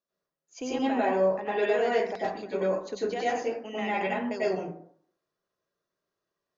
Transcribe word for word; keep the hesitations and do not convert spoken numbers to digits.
Sin embargo, a lo largo del capítulo subyace una gran pregunta.